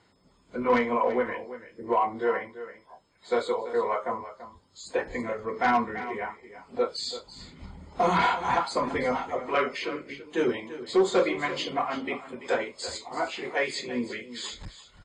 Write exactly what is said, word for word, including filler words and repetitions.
annoying a lot of women with what I'm doing. So I sort of feel like I'm stepping over a boundary here that's uh, perhaps something a, a bloke shouldn't be doing. It's also been mentioned that I'm big for dates. I'm actually eighteen weeks